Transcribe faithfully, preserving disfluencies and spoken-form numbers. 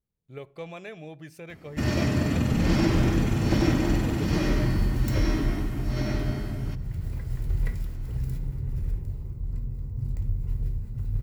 ଲୋକମାନେ ମୋ ବିଷୟରେ କହିଥିବା